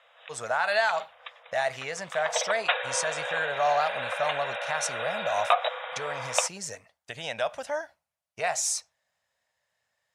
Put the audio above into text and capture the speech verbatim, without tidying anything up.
without a doubt that he is in fact straight. He says he figured it all out when he fell in love with Cassie Randolph during his season. Did he end up with her? Yes.